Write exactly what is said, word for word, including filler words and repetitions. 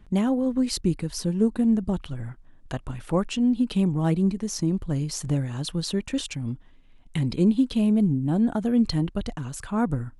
Now will we speak of Sir Lucan the butler, that by fortune he came riding to the same place thereas was Sir Tristram, and in he came in none other intent but to ask harbour.